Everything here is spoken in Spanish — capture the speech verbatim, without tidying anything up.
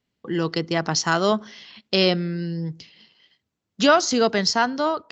lo que te ha pasado. Eh, yo sigo pensando